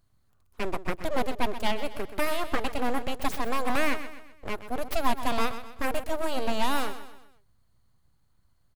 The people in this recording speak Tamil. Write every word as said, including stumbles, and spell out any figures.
அந்த பத்து மதிப்பெண் கேள்வி கட்டாயம் படிக்கணும்னு டீச்சர் சொன்னாங்களா? நான் குறிச்சு வைக்கல, படிக்கவும் இல்லையா?